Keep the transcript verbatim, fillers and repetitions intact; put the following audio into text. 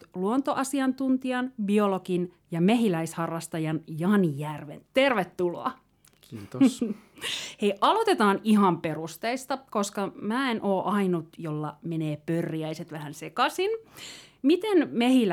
luontoasiantuntijan, biologin ja mehiläisharrastajan Jani Järven. Tervetuloa! Kiitos. Hei, aloitetaan ihan perusteista, koska mä en ole ainut, jolla menee pörriäiset vähän sekaisin. Miten mehiläiset